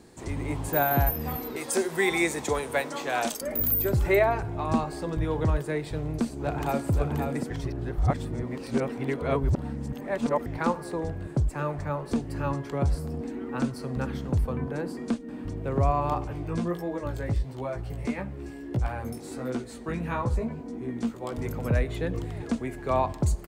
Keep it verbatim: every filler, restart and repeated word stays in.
It, uh, it really is a joint venture. Just here are some of the organisations that have funded this. Council, Town Council, Town Trust and some national funders. There are a number of organisations working here. Um, so Spring Housing, who provide the accommodation. We've got